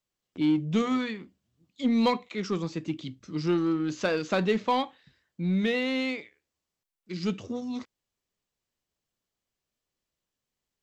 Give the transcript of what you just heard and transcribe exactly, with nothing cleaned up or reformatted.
Et deux, il me manque quelque chose dans cette équipe. Je, ça, ça défend, mais je trouve